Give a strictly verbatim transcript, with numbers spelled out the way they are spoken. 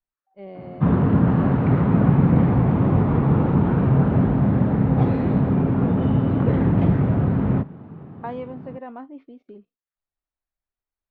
Eh, ah, yo pensé que era más difícil.